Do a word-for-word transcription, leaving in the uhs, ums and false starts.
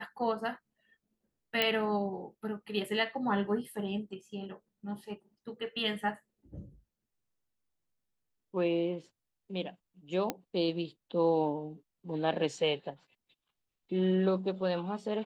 cosas, pero, pero quería hacerle como algo diferente, cielo. No sé, ¿tú qué piensas? Pues mira, yo he visto una receta. Lo que podemos hacer es